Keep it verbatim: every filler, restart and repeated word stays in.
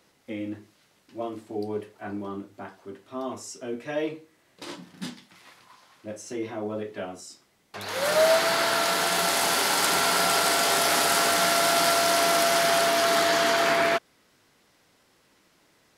in one forward and one backward pass. Okay, let's see how well it does.